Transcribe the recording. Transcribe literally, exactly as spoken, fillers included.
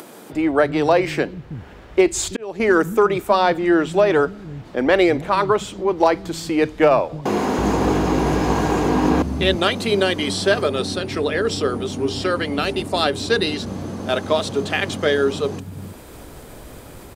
deregulation. It's still here thirty-five years later, and many in Congress would like to see it go. In nineteen ninety-seven, Essential Air Service was serving ninety-five cities at a cost to taxpayers of